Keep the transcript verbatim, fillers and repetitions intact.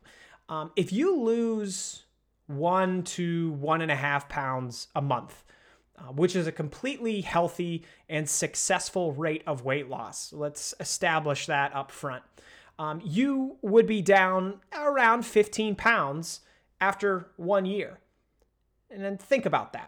Um, if you lose one to one and a half pounds a month, uh, which is a completely healthy and successful rate of weight loss, let's establish that up front. Um, you would be down around fifteen pounds after one year. And then think about that.